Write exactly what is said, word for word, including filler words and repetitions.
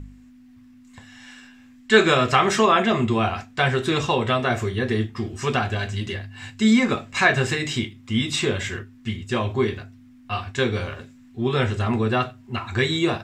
这个咱们说完这么多呀，但是最后张大夫也得嘱咐大家几点。第一个 P E T C T 的确是比较贵的啊，这个无论是咱们国家哪个医院